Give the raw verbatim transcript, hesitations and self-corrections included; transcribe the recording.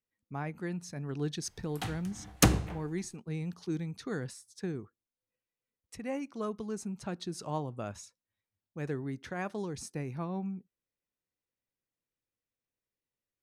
migrants and religious pilgrims, more recently including tourists too. Today, globalism touches all of us, whether we travel or stay home.